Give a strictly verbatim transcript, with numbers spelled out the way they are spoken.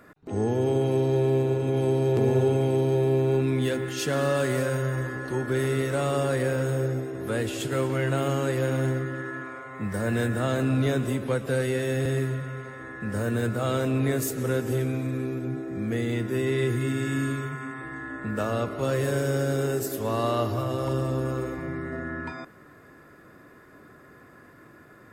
ओम यक्षाय कुबेराय वैश्रवणाय धनधान्यधिपतये धनधान्यस्मृतिं मे देहि दापय स्वाहा।